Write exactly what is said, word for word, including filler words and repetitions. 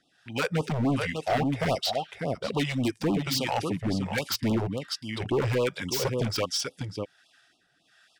Let nothing move you, all caps. All caps. That way you can get thirty percent off of your next deal, next deal to go ahead and set things up, set things up.